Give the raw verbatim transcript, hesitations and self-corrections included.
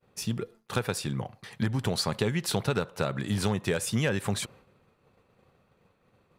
très facilement. Les boutons cinq à huit sont adaptables. Ils ont été assignés à des fonctions